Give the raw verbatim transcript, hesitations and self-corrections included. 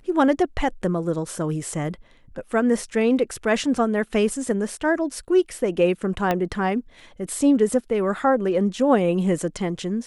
He wanted to pet them a little, so he said, but from the strained expressions on their faces and the startled squeaks they gave from time to time, it seemed as if they were hardly enjoying his attentions.